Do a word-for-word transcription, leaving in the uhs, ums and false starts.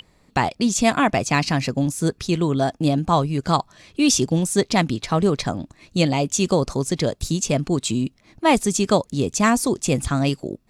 百一千二百家上市公司披露了年报预告，预喜公司占比超六成，引来机构投资者提前布局，外资机构也加速建仓 A 股。